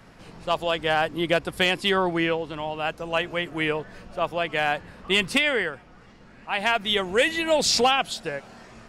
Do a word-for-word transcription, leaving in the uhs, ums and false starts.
stuff like that. You got the fancier wheels and all that, the lightweight wheel, stuff like that. The interior, I have the original slapstick